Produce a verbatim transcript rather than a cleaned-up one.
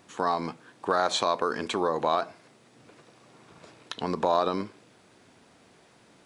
from Grasshopper into Robot. On the bottom,